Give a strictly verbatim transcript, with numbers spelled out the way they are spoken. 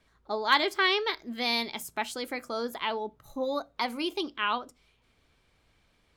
A lot of time, then, especially for clothes, I will pull everything out